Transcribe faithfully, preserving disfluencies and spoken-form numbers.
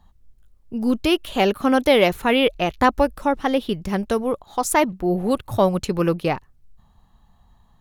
গোটেই খেলখনতে ৰেফাৰীৰ এটা পক্ষৰ ফালে সিদ্ধান্তবোৰ সঁচাই বহুত খং উঠিবলগীয়া।